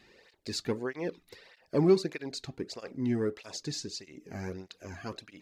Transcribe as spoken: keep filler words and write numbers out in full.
discovering it. And we also get into topics like neuroplasticity and uh, how to be